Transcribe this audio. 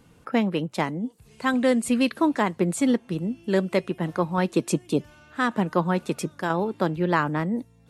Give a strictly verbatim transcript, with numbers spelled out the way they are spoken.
แขวงเวียงจันทน์ทางเดินชีวิตของการเป็นศิลปินเริ่มแต่ปีหนึ่งพันเก้าร้อยเจ็ดสิบเจ็ด ห้าพันเก้าร้อยเจ็ดสิบเก้าตอนอยู่ลาวนั้น